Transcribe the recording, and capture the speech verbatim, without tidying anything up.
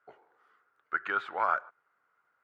But guess what?